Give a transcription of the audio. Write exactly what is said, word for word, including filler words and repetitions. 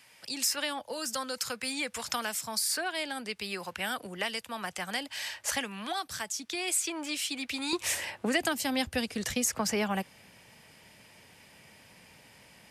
Il serait en hausse dans notre pays et pourtant la France serait l'un des pays européens où l'allaitement maternel serait le moins pratiqué. Cindy Filippini, vous êtes infirmière puéricultrice, conseillère en lactation.